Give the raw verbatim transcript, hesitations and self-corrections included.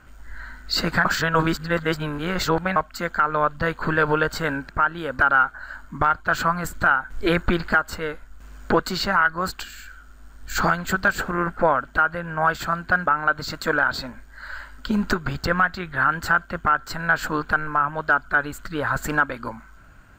সেখানে নবীদের নিয়ে রোমের সবচেয়ে কালো অধ্যায় খুলে বলেছেন পালিয়ে তারা বার্তা সংস্থা এপির কাছে পঁচিশে আগস্ট সহিংসতা শুরুর পর তাদের নয় সন্তান বাংলাদেশে চলে আসেন, কিন্তু ভিটেমাটির ঘ্রাণ ছাড়তে পারছেন না সুলতান মাহমুদ আর তার স্ত্রী হাসিনা বেগম।